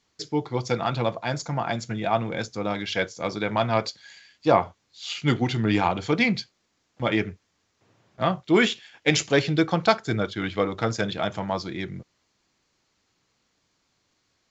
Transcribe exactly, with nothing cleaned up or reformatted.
Facebook wird sein Anteil auf eins Komma eins Milliarden U S-Dollar geschätzt. Also der Mann hat ja eine gute Milliarde verdient. Mal eben. Ja, durch entsprechende Kontakte natürlich, weil du kannst ja nicht einfach mal so eben